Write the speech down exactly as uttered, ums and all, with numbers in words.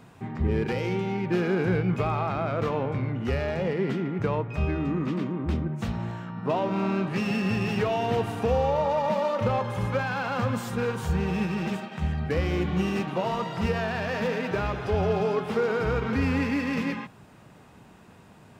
De reden waarom jij dat doet, want wie jou voor dat venster ziet, weet niet wat jij daarvoor verliet.